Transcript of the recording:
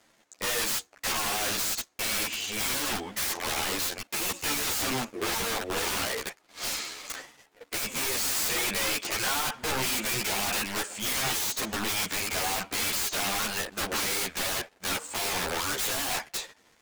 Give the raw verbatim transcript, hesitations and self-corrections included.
has caused a huge rise in atheism worldwide. Atheists say they cannot believe in God and refuse to believe in God based on the way that the followers act.